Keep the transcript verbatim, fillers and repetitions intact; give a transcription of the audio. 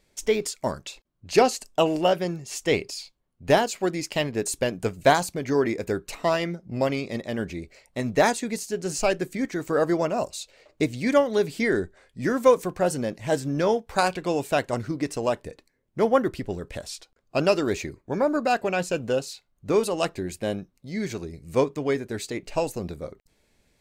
States aren't. Just eleven states. That's where these candidates spent the vast majority of their time, money, and energy. And that's who gets to decide the future for everyone else. If you don't live here, your vote for president has no practical effect on who gets elected. No wonder people are pissed. Another issue. Remember back when I said this? Those electors then usually vote the way that their state tells them to vote.